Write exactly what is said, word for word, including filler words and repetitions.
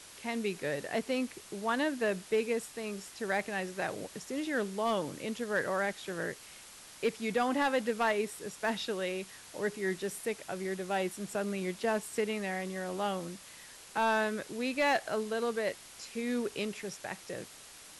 can be good. I think one of the biggest things to recognize is that as soon as you're alone, introvert or extrovert, if you don't have a device especially, or if you're just sick of your device and suddenly you're just sitting there and you're alone, um, we get a little bit too introspective.